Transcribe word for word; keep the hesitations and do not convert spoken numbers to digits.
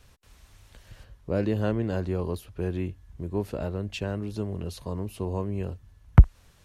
ولی همین علی آقا سوپری میگفت الان چند روزه مونس خانم صبحا میاد.